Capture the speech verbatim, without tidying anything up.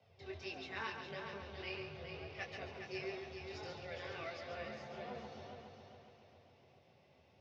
to a deep chat, you know, probably catch up with you just under an hour, I suppose.